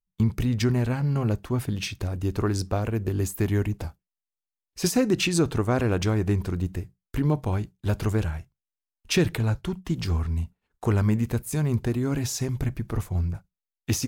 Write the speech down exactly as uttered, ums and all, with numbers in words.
imprigioneranno la tua felicità dietro le sbarre dell'esteriorità. Se sei deciso a trovare la gioia dentro di te, prima o poi la troverai. Cercala tutti i giorni, con la meditazione interiore sempre più profonda, e